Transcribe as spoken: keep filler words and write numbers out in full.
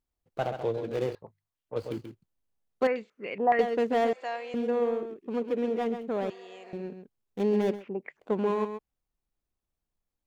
para poder ver eso. O sí. Pues eh, la vez pasada estaba viendo, como que me enganchó ahí en, en Netflix, como